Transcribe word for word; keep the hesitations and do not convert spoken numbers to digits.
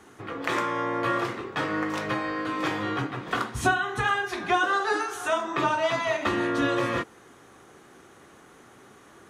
Sometimes you're gonna lose somebody. Just